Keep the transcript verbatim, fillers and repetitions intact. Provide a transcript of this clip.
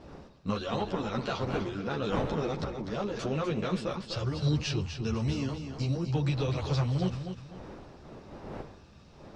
Nos llevamos por delante a Jorge Vilda, nos llevamos por delante a Rubiales. Fue una venganza. Se habló mucho de lo mío y muy poquito de otras cosas. Muy,